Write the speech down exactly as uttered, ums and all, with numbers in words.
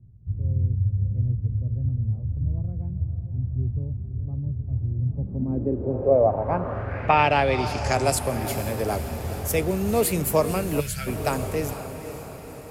En el sector denominado como Barragán, incluso vamos a subir un poco más del punto de Barragán para verificar las condiciones del agua. Según nos informan los habitantes